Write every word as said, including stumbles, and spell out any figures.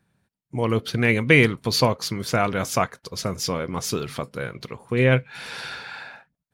måla upp sin egen bild på saker som vi aldrig har sagt. Och sen så är man sur för att det inte då sker.